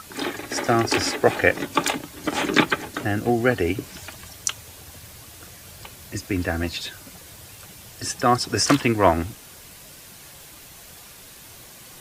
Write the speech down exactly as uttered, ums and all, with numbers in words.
starter sprocket, and already it's been damaged. It starts, there's something wrong.